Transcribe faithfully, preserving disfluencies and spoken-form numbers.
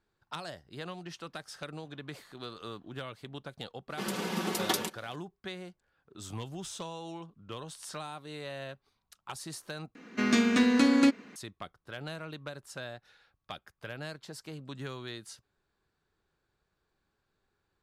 Ale jenom když to tak shrnu, kdybych uh, udělal chybu, tak mě opravdu uh, Kralupy, Znovu Soul, Dorost Slávie, asistent, pak trenér Liberce, pak trenér Českých Budějovic,